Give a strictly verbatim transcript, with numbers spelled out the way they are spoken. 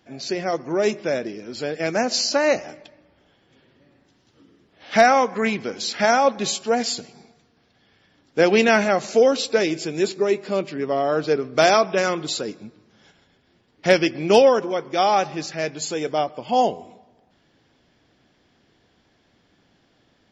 and see how great that is. And, and that's sad. How grievous, how distressing that we now have four states in this great country of ours that have bowed down to Satan, have ignored what God has had to say about the home.